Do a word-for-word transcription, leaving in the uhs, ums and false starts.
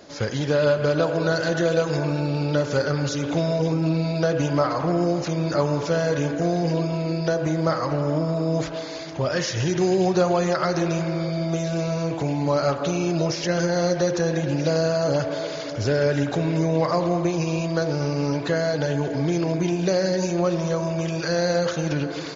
فإذا بلغن أجلهن فأمسكوهن بمعروف أو فارقوهن بمعروف وأشهدوا ذوي عدل منكم وأقيموا الشهادة لله ذلكم يوعظ به من كان يؤمن بالله واليوم الآخر